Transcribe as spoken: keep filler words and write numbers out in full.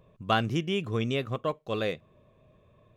বান্ধি দি ঘৈণীয়েকহঁতক কলে